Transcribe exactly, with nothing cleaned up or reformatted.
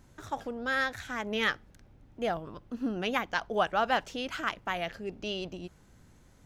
ขอบคุณมากค่ะเนี่ยเดี๋ยวไม่อยากจะอวดว่าแบบที่ถ่ายไปอะคือดีดี